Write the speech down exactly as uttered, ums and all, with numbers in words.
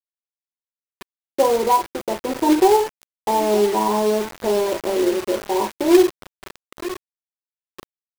So that's the second sample, and now let's go a little bit faster.